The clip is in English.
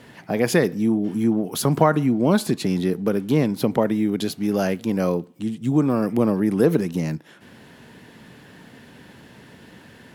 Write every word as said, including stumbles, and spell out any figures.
like I said, you you some part of you wants to change it, but again, some part of you would just be like, you know, you, you wouldn't want to relive it again.